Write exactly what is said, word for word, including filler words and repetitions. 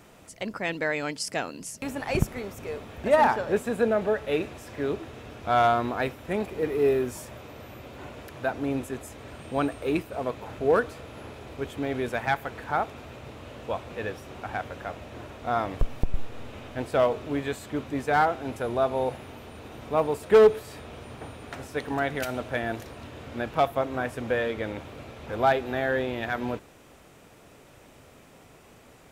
and cranberry orange scones. Use an ice cream scoop. Yeah, this is a number eight scoop. Um, I think it is, that means it's one eighth of a quart, which maybe is a half a cup. Well, it is a half a cup. Um, and so we just scoop these out into level, level scoops and stick them right here on the pan. And they puff up nice and big, and they're light and airy, and you have them with